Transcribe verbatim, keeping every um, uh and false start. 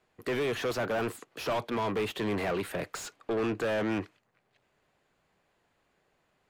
dann würde ich schon sagen, dann starten wir am besten in Halifax. Und ähm,